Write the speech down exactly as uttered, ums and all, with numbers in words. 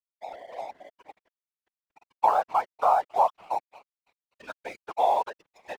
or I might die walking open in the face of all that is